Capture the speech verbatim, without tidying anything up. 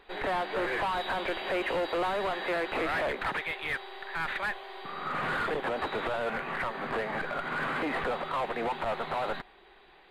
five hundred feet or below, one zero two two. Right, you'll probably get your half flat. Please enter the zone from the thing east of Albany one thousand five hundred.